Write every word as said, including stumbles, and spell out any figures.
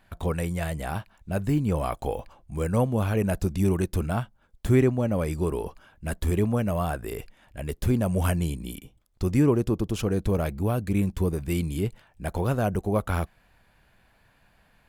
kona inyanya na thĩinĩ wako mwena ũmwe harĩ na tũthiũrũrĩ tũna, twĩrĩ mwena wa igũrũ na twĩrĩ mwena wa thĩ, na nĩ tũinamu hanini. Tũthiũrũrĩ tũtũ tũcoretwo rangi wa green tuothe thĩinĩ, nako gathandũkũ gakaha